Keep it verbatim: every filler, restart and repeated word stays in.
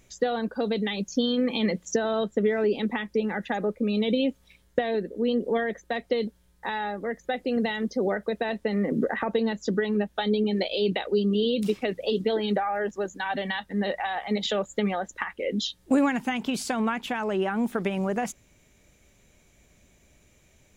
still in COVID nineteen, and it's still severely impacting our tribal communities. So we were expected, uh, we're expecting them to work with us and helping us to bring the funding and the aid that we need, because eight billion dollars was not enough in the uh, initial stimulus package. We want to thank you so much, Ali Young, for being with us.